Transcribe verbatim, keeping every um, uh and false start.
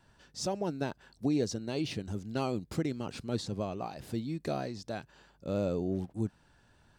someone that we as a nation have known pretty much most of our life. For you guys that uh, would